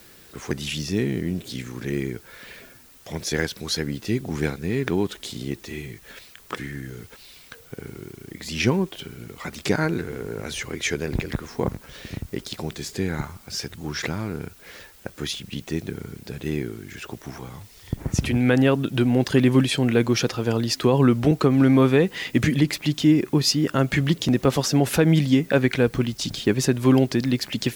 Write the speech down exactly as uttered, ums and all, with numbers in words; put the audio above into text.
fois divisées, une qui voulait prendre ses responsabilités, gouverner, l'autre qui était plus euh, exigeante, radicale, euh, insurrectionnelle quelquefois, et qui contestait à, à cette gauche-là euh, la possibilité de, d'aller euh, jusqu'au pouvoir. C'est une manière de montrer l'évolution de la gauche à travers l'histoire, le bon comme le mauvais, et puis l'expliquer aussi à un public qui n'est pas forcément familier avec la politique. Il y avait cette volonté de l'expliquer